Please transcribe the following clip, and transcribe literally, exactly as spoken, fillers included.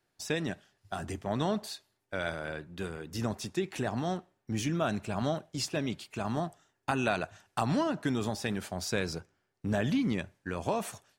enseigne indépendante euh, de, d'identité clairement musulmane, clairement islamique, clairement halal. À moins que nos enseignes françaises n'alignent leur offre